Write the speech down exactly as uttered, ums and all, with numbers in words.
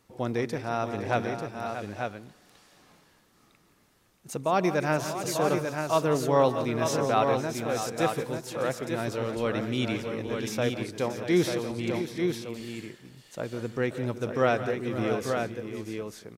one day to have in heaven. To have in heaven. It's a body that has a sort of otherworldliness about it. That's why it's difficult to recognize our Lord immediately, and the disciples don't do so immediately. It's either the breaking of the bread that reveals him.